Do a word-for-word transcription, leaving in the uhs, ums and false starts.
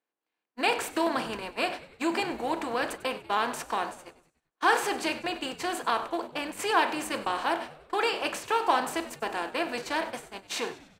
Next दो महीने में you can go towards advance concept. Her subject में टीचर्स आपको एनसीईआरटी से बाहर थोड़े एक्स्ट्रा कॉन्सेप्ट्स बताते हैं विच आर एसेंशियल।